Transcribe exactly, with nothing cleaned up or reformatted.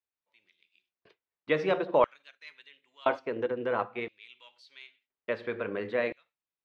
मिलेगी। जैसे ही आप इसको ऑर्डर करते हैं विद इन टू आवर्स के अंदर अंदर आपके मेल बॉक्स में टेस्ट पेपर मिल जाएगा।